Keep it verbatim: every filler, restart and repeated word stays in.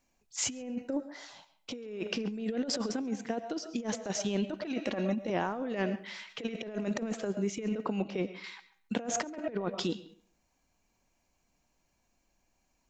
Siento que, que miro a los ojos a mis gatos y hasta siento que literalmente hablan, que literalmente me estás diciendo como que, ráscame pero aquí.